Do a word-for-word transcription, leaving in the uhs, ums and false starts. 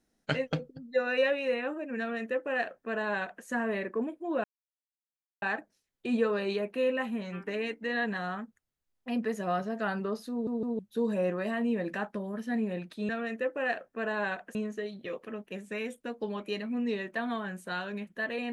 Entonces, yo veía videos genuinamente para, para saber cómo jugar y yo veía que la gente de la nada empezaba sacando su- sus héroes a nivel catorce a nivel quince solamente para, para quince y yo, pero ¿qué es esto? ¿Cómo tienes un nivel tan avanzado en esta arena?